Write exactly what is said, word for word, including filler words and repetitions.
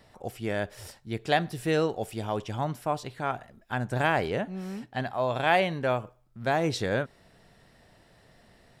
Of je, je klemt te veel, of je houdt je hand vast. Ik ga aan het rijden. Mm. En al rijender wijze